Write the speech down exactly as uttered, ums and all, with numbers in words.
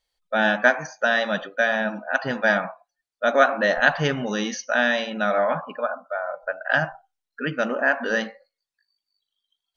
và các cái style mà chúng ta add thêm vào. Và các bạn để add thêm một cái style nào đó thì các bạn vào phần add, click vào nút add ở đây.